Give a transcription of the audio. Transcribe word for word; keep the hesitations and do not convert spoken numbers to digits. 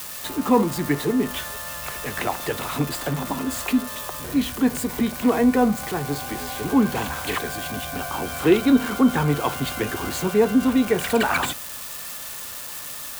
Kommen Sie bitte mit. Er glaubt, der Drachen ist ein normales Kind. Die Spritze piekt nur ein ganz kleines bisschen. Und danach wird er sich nicht mehr aufregen und damit auch nicht mehr größer werden, so wie gestern Abend.